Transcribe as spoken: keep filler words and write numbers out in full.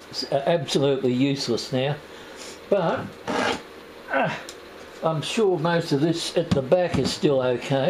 It's absolutely useless now, but uh, I'm sure most of this at the back is still okay.